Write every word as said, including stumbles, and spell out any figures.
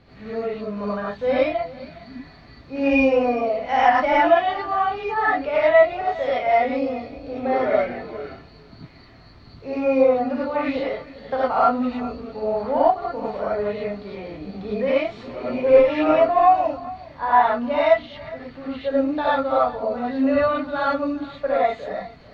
Buonasera. E la semana di buonasera che era di sera in Berlino. E depois estávamos com roupa, conforme a gente disse, e vinha com a mulheres que custam metade ao álcool, mas o meu usava muito depressa.